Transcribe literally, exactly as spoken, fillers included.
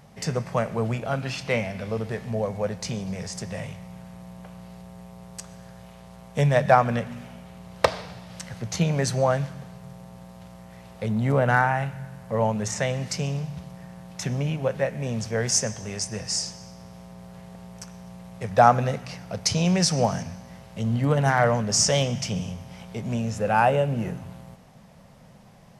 to the point where we understand a little bit more of what a team is today. In that, Dominic, if a team is one and you and I are on the same team, to me what that means very simply is this. If, Dominic, a team is one and you and I are on the same team, it means that I am you